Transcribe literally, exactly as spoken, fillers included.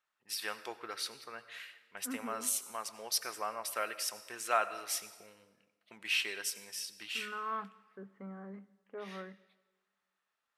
desviando um pouco do assunto, né? Mas tem uhum. umas, umas moscas lá na Austrália que são pesadas, assim, com, com bicheira, assim, nesses bichos. Nossa senhora, que horror.